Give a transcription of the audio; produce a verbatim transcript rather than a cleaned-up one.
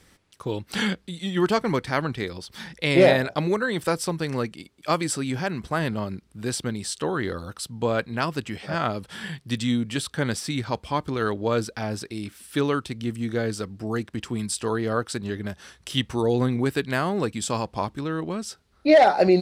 Cool. You were talking about Tavern Tales, and yeah. I'm wondering if that's something like, obviously you hadn't planned on this many story arcs, but now that you have, did you just kind of see how popular it was as a filler to give you guys a break between story arcs, and you're going to keep rolling with it now? Like, you saw how popular it was? Yeah, I mean,